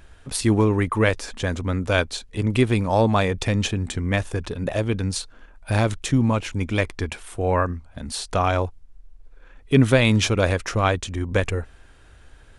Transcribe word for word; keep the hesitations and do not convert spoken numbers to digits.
You will regret, gentlemen, that in giving all my attention to method and evidence, I have too much neglected form and style. In vain should I have tried to do better.